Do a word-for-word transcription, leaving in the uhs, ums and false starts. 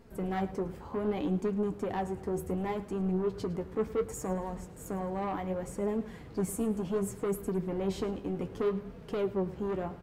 The night of honor and dignity, as it was the night in which the Prophet ﷺ received his first revelation in the cave, cave of Hira.